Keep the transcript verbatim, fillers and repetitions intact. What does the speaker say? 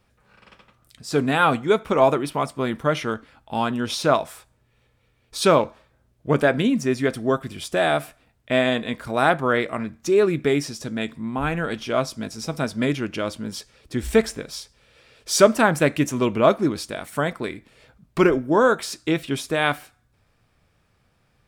So now you have put all that responsibility and pressure on yourself. So what that means is you have to work with your staff and, and collaborate on a daily basis to make minor adjustments and sometimes major adjustments to fix this. Sometimes that gets a little bit ugly with staff, frankly, but it works if your staff